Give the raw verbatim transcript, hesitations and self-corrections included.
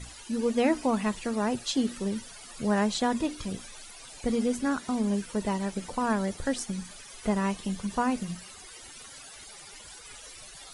You will therefore have to write chiefly what I shall dictate, but it is not only for that I require a person that I can confide in.